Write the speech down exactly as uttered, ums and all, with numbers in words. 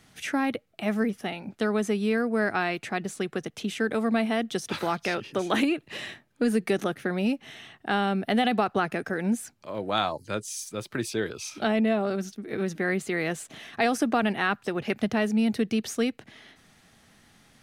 I've tried everything. There was a year where I tried to sleep with a t-shirt over my head just to block oh, out the light. It was a good look for me. Um, and then I bought blackout curtains. Oh, wow. That's that's pretty serious. I know. It was it was very serious. I also bought an app that would hypnotize me into a deep sleep.